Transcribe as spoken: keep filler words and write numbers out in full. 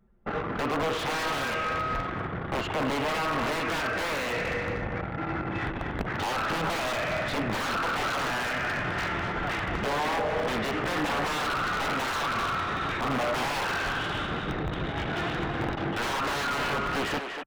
उसको विवरण दे करके आखिर में सिद्धांत करना है। तो जितने धर्मा का नाम हम बताया, रामायण